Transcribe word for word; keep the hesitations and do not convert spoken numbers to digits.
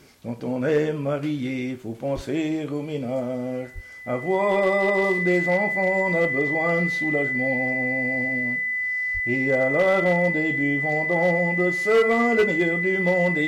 Quand on est marié, faut penser au ménage. Avoir des enfants, on a besoin de soulagement. Et à la ronde des buvons de ce vin, le meilleur du monde.